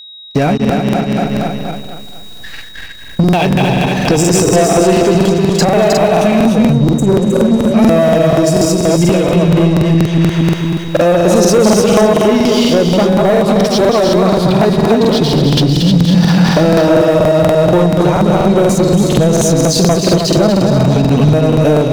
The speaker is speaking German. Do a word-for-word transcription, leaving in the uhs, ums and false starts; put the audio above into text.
Ja? Nein, das ist, also ich bin total abhängig. Das ist bei mir, es ist so, dass ich mache relativ Sport, ich mache total unterschiedliche Geschichten. Und da haben wir das versucht, was ich richtig lange finde. Und dann